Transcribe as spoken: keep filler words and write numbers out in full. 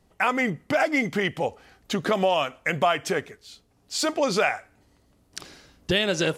I mean, begging people to come on and buy tickets. Simple as that. Dan, as a